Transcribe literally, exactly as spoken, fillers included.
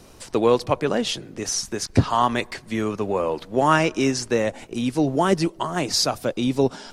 for the world's population, this, this karmic view of the world. Why is there evil? Why do I suffer evil?